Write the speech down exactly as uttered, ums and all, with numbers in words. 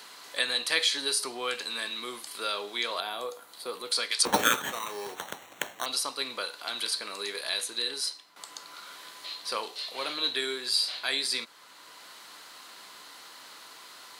and then texture this to wood, and then move the wheel out so it looks like it's on the, onto something, but I'm just going to leave it as it is. So what I'm going to do is I use the